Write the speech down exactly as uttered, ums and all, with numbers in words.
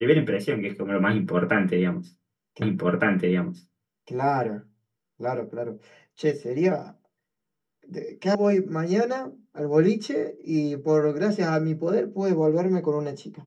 primera impresión, que es como lo más importante, digamos. Importante, digamos. Claro, claro, claro. Che, sería. de- ¿Qué hago hoy mañana al boliche? Y por gracias a mi poder pude volverme con una chica.